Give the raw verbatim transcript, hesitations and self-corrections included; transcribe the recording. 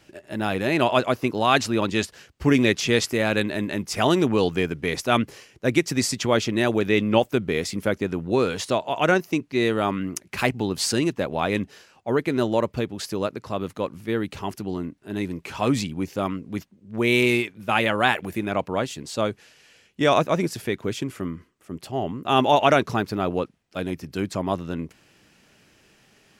an eighteen. I, I think largely on just putting their chest out and, and, and telling the world they're the best. Um, they get to this situation now where they're not the best. In fact, they're the worst. I, I don't think they're um, capable of seeing it that way. And I reckon a lot of people still at the club have got very comfortable and, and even cosy with um with where they are at within that operation. So, yeah, I, I think it's a fair question from from Tom. Um, I, I don't claim to know what they need to do, Tom, other than